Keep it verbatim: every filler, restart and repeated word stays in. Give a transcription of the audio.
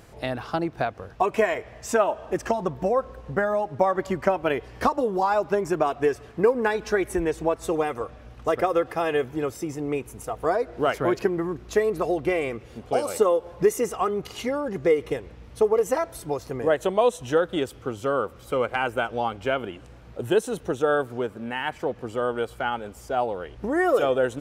and honey pepper. Okay, so it's called the Bork Barrel Barbecue Company. Couple wild things about this. No nitrates in this whatsoever, like right. other kind of you know seasoned meats and stuff, right? Right. Which right. can change the whole game. Completely. Also, this is uncured bacon. So what is that supposed to mean? Right, so most jerky is preserved, so it has that longevity. This is preserved with natural preservatives found in celery. Really? So there's